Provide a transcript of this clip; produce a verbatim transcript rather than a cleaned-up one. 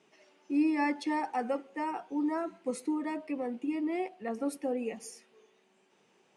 Y Hacha adopta una postura que mantiene las dos teorías.